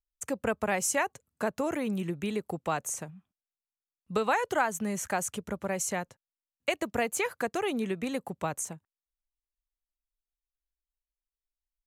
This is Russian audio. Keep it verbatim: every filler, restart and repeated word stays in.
Сказка про поросят, которые не любили купаться. Бывают разные сказки про поросят. Это про тех, которые не любили купаться.